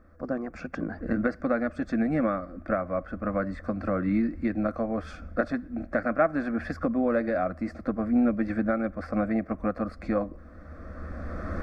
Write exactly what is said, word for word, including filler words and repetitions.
podania przyczyny. Bez podania przyczyny nie ma prawa przeprowadzić kontroli, jednakowoż, znaczy tak naprawdę, żeby wszystko było lege artis, to to powinno być wydane postanowienie prokuratorskie o